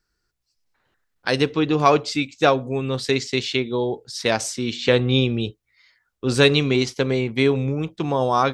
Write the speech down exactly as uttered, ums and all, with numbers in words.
Aí depois do Round Six algum, não sei se você chegou, se assiste anime. Os animes também veio muito mal,